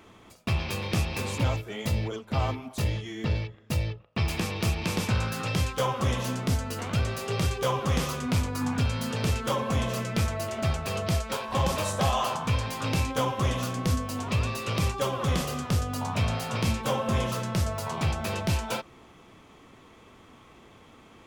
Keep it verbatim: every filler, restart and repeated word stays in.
'cause nothing will come to you. Don't wish, don't wish, don't wish upon a star. Don't wish, don't wish, don't wish.